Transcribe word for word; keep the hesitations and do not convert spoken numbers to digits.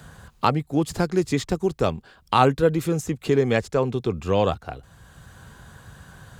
আমি কোচ থাকলে চেষ্টা করতাম আল্ট্রা ডিফেন্সিভ খেলে ম্যাচটা অন্তত ড্র রাখার।